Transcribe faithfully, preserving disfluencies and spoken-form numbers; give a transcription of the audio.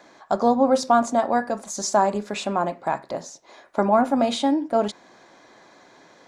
a global response network of the Society for Shamanic Practice. For more information, go to